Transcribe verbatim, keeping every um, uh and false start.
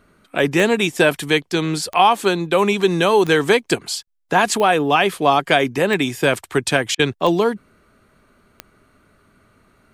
Identity theft victims often don't even know they're victims. That's why LifeLock Identity Theft Protection alert